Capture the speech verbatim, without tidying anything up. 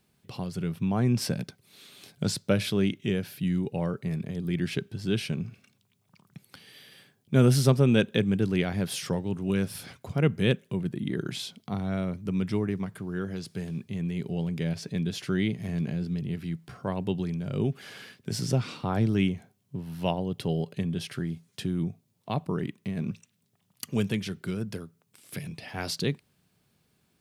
positive mindset, especially if you are in a leadership position. Now, this is something that admittedly I have struggled with quite a bit over the years. Uh, the majority of my career has been in the oil and gas industry, and as many of you probably know, this is a highly volatile industry to operate in. When things are good, they're fantastic.